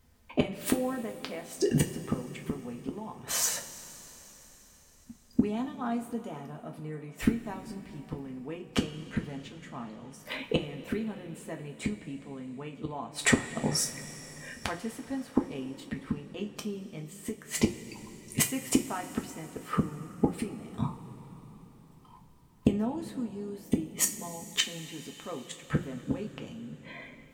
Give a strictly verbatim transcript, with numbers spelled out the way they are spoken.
And four that test this approach for weight loss. We analyzed the data of nearly three thousand people in weight gain prevention trials and three hundred seventy-two people in weight loss trials. Participants were aged between eighteen and sixty, sixty-five percent of whom were female. In those who used the small changes approach to prevent weight gain,